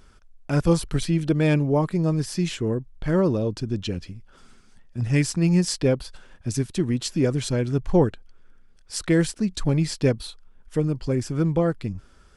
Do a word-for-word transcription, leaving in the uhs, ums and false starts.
Athos perceived a man walking on the seashore parallel to the jetty, and hastening his steps as if to reach the other side of the port, scarcely twenty steps from the place of embarking.